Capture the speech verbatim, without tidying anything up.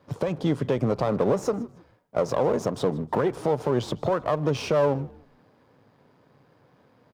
Thank you for taking the time to listen. As always, I'm so grateful for your support of the show.